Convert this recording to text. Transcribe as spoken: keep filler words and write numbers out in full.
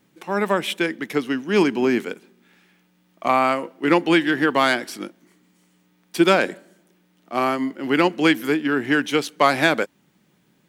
part of our shtick, because we really believe it, uh, we don't believe you're here by accident today. Um, and we don't believe that you're here just by habit.